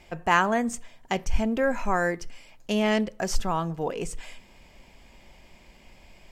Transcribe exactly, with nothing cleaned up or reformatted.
a balance, a tender heart, and a strong voice.